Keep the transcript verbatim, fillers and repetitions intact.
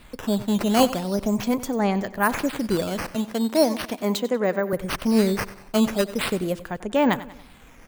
King Tinega, with intent to land at Gracias a Dios, and from thence to enter the river with his canoes and take the city of Cartagena.